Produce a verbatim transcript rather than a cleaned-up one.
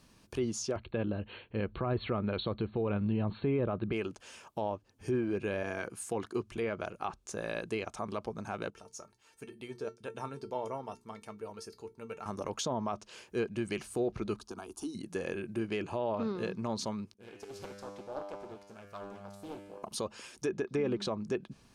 prisjakt eller eh, price runner, så att du får en nyanserad bild av hur eh, folk upplever att eh, det är att handla på den här webbplatsen. För det, det, är ju inte, det, det handlar inte bara om att man kan bli av med sitt kortnummer, det handlar också om att eh, du vill få produkterna i tid, du vill ha mm. eh, någon som eh, tar tillbaka produkterna ifall de har fel på dem. Så det, det, det är liksom det,